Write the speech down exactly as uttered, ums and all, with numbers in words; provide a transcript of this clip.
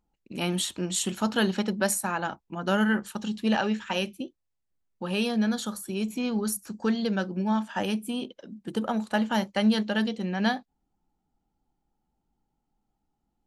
يعني مش مش الفترة اللي فاتت بس، على مدار فترة طويلة قوي في حياتي. وهي ان انا شخصيتي وسط كل مجموعة في حياتي بتبقى مختلفة عن التانية، لدرجة ان انا